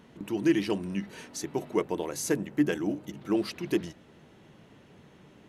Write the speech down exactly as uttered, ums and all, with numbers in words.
tourner les jambes nues. C'est pourquoi pendant la scène du pédalo, il plonge tout habillé.